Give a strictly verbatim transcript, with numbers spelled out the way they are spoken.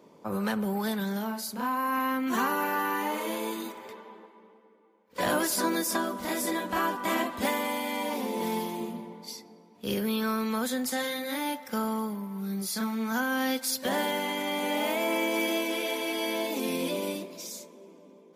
I remember when I lost my mind. There was something so pleasant about that place. Even your emotions had an echo in some light space.